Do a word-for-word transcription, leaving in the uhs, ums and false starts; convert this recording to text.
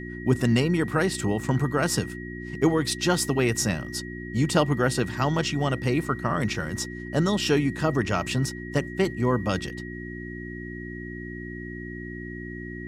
with the Name Your Price tool from Progressive. It works just the way it sounds. You tell Progressive how much you want to pay for car insurance, and they'll show you coverage options that fit your budget.